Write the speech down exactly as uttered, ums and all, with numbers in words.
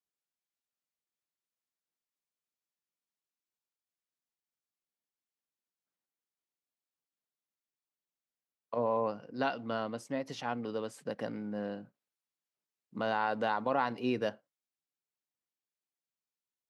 آه، لأ ما ما سمعتش عنه ده، بس ده كان ما ده عبارة عن إيه ده؟